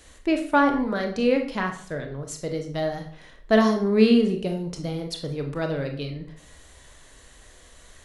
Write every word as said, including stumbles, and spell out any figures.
"Be frightened, my dear Catherine," whispered Isabella, "but I am really going to dance with your brother again."